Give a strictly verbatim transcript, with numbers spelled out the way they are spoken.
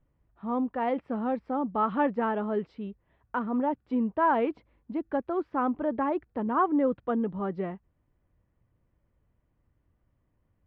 हम काल्हि शहरसँ बाहर जा रहल छी आ हमरा चिन्ता अछि जे कतहु साम्प्रदायिक तनाव ने उत्पन्न भऽ जाय।